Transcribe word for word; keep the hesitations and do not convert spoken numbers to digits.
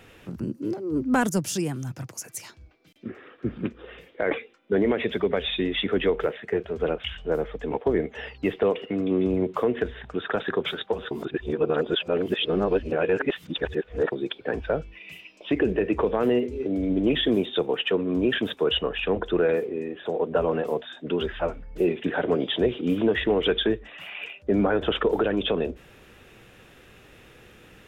no, bardzo przyjemna propozycja. Tak, no nie ma się czego bać, jeśli chodzi o klasykę, to zaraz, zaraz o tym opowiem. Jest to mm, koncert cyklu z klasyką przez Polską muzykę wydającą ze nowe muzyki i tańca. Cykl dedykowany mniejszym miejscowościom, mniejszym społecznościom, które są oddalone od dużych sal filharmonicznych i no siłą rzeczy mają troszkę ograniczony